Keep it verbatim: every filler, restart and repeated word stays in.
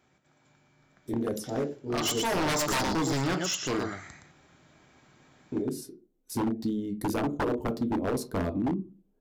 In der Zeit, wo... А что, у нас колхоза нет, что ли? Ist, sind die gesamten operativen Ausgaben